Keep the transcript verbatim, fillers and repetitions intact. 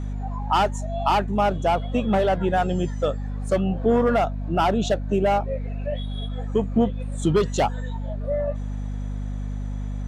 आज आठ मार्च जागतिक महिला दिनानिमित्त संपूर्ण नारी शक्तीला खूप खूप शुभेच्छा।